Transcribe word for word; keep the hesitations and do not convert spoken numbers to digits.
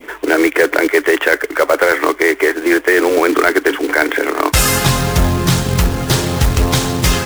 una mica tant que t'echa cap atrás, no? Que, que és dir-te en un moment donat que tens un càncer, no?